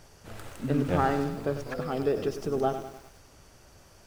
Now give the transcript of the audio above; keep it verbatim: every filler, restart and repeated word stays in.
in the yeah. pine that's behind it, just to the left.